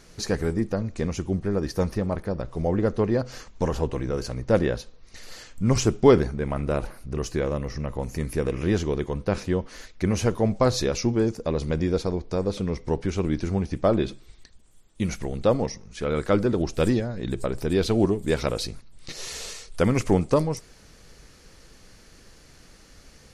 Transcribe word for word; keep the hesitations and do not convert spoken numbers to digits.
es que acreditan que no se cumple la distancia marcada como obligatoria por las autoridades sanitarias. No se puede demandar de los ciudadanos una conciencia del riesgo de contagio que no se acompase a su vez a las medidas adoptadas en los propios servicios municipales. Y nos preguntamos si al alcalde le gustaría y le parecería seguro viajar así. También nos preguntamos